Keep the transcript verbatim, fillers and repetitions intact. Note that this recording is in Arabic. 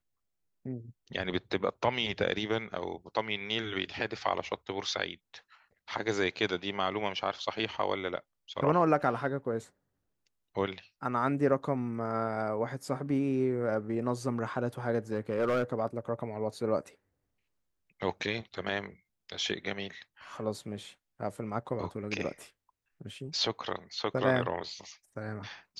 مم. يعني بتبقى الطمي تقريبا او طمي النيل بيتحدف على شط بورسعيد، حاجة زي كده. دي معلومة مش عارف صحيحة ولا لا طب انا اقول بصراحة. لك على حاجه كويسه. قولي. انا عندي رقم آه، واحد صاحبي آه، بينظم رحلات وحاجات زي كده. ايه رايك ابعت لك رقم على الواتس دلوقتي؟ اوكي تمام، ده شيء جميل. خلاص ماشي، هقفل معاك وابعته لك اوكي، دلوقتي. ماشي. شكرا شكرا يا سلام. رامز. سلام.